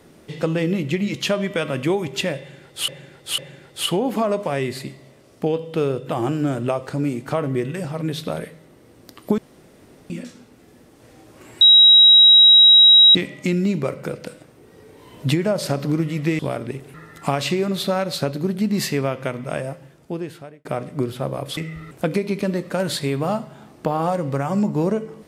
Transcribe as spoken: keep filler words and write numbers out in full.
कल्ले नहीं जिहड़ी इच्छा भी पैदा जो इच्छा है सो फल पाए सी पुत धन लखमी खड़ मेले हर निस्तारे कोई है इन्नी बरकत जिहड़ा सतगुरु जी दे वार दे आशे अनुसार सतगुरु जी की सेवा करदा आ उहदे सारे कारज गुरु साहब आपसे अगे की कहंदे कर सेवा पार ब्रह्म गुर